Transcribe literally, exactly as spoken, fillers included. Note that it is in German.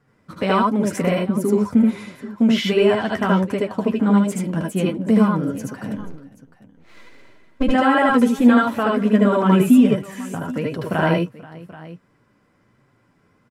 Beatmungsgeräten suchten, um schwer erkrankte Covid neunzehn Patienten behandeln zu können. Mittlerweile habe sich die Nachfrage wieder normalisiert, sagt Reto Frey.